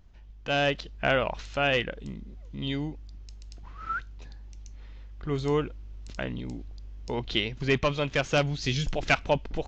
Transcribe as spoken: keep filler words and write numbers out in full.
Tac, alors file new, close all, file new. Ok, vous n'avez pas besoin de faire ça, vous, c'est juste pour faire propre pour